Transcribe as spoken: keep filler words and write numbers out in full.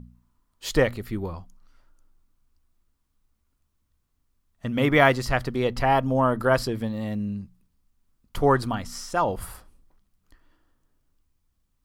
shtick, if you will. And maybe I just have to be a tad more aggressive in, in towards myself